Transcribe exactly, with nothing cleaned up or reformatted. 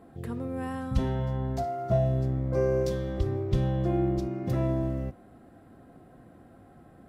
Come around.